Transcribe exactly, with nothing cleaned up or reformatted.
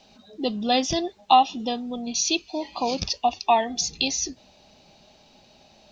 The blazon of the municipal coat of arms is